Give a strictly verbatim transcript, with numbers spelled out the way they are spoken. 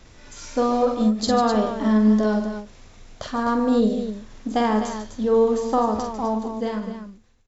so enjoy and tell me that you thought of them.